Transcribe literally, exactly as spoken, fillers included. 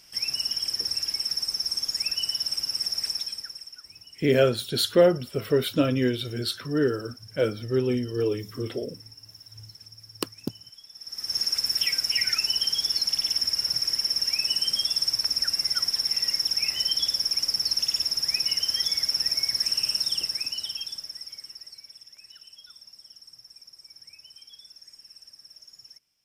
He has described the first nine years of his career as really, really brutal.